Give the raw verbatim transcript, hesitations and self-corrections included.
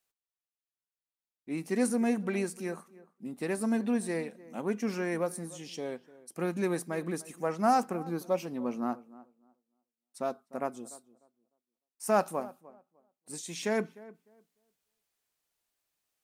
И интересы моих близких, интересы моих друзей, а вы чужие, вас не защищаю. Справедливость моих близких важна, а справедливость ваша не важна. Сат, раджас. Сатва. Защищаю